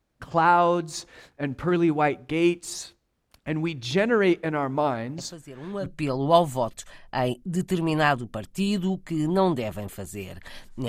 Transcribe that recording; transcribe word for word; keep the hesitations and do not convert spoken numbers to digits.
clouds and pearly white gates, and we generate in our minds. É fazer um apelo ao voto em determinado partido que não devem fazer.